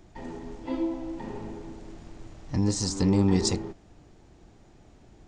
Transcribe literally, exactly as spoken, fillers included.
And this is the new music.